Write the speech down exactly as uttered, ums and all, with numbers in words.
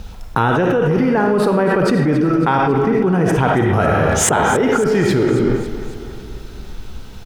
आज त धेरै लामो समयपछि विद्युत आपूर्ति पुनः स्थापित भयो। साह्रै खुसी छु।